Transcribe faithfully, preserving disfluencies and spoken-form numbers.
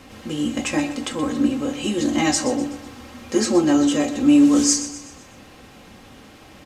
be attracted towards me, but he was an asshole. This one that was attracted to me was